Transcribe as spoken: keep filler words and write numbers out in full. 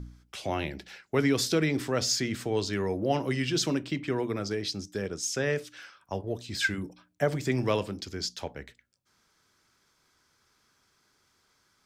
client. Whether you're studying for S C four oh one or you just want to keep your organization's data safe, I'll walk you through everything relevant to this topic.